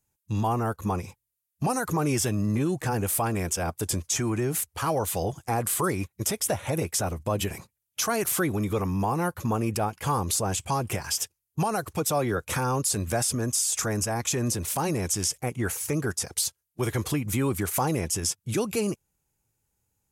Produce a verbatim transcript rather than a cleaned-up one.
Monarch Money. Monarch Money is a new kind of finance app that's intuitive, powerful, ad-free, and takes the headaches out of budgeting. Try it free when you go to monarchmoney.com slash podcast. Monarch puts all your accounts, investments, transactions, and finances at your fingertips. With a complete view of your finances, you'll gain